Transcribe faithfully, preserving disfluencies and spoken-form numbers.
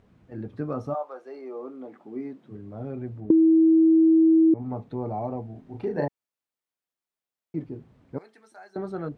اللي بتبقى صعبة زي ما قلنا الكويت والمغرب وهم بتوع العرب وكده يعني كتير كده. لو انت مثلا عايزه مثلا